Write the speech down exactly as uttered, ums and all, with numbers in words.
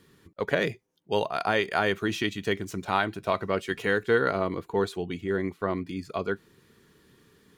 Okay. Well, I, I appreciate you taking some time to talk about your character. Um, of course, we'll be hearing from these other